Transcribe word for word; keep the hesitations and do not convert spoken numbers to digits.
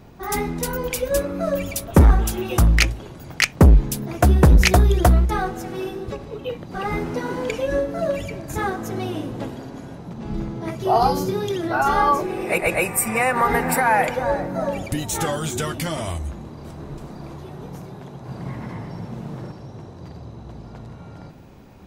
Why don't you talk to me like you used to? You don't talk to me. Why don't you talk to me like you used to? You don't talk to me. A T M on the track. Beatstars dot com.